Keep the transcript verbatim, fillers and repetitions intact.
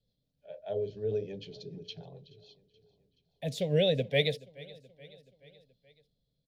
I was really interested in the challenges. And so really the biggest, the biggest, the biggest, the biggest, the biggest